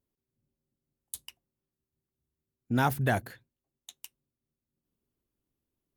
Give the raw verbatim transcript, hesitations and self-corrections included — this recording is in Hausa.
NAFDAC